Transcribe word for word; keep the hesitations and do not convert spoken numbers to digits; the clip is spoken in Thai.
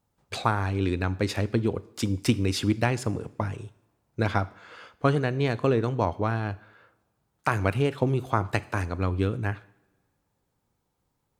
พลายหรือนำไปใช้ประโยชน์จริงๆในชีวิตได้เสมอไปนะครับเพราะฉะนั้นเนี่ยก็เลยต้องบอกว่าต่างประเทศเขามีความแตกต่างกับเราเยอะนะ